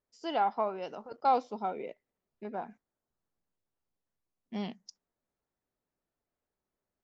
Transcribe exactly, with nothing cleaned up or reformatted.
私聊皓月的，会告诉皓月，对吧？嗯。